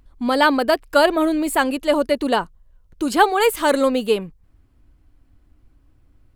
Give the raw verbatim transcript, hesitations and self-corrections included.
मला मदत कर म्हणून मी सांगितले होते तुला. तुझ्यामुळेच हारलो मी गेम.